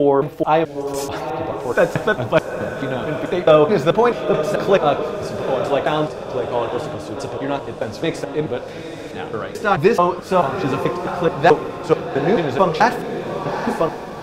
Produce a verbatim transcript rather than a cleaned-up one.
Or I that's that's but you know so is the point of click uh it's like down like all it supposed to you're not defense fix it but yeah right this so is a fixed click that so the new thing is a function